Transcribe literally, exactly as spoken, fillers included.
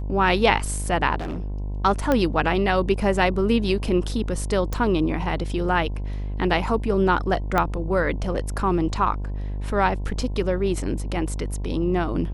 "Why, yes," said Adam. "I'll tell you what I know because I believe you can keep a still tongue in your head if you like, and I hope you'll not let drop a word till it's common talk, for I've particular reasons against its being known."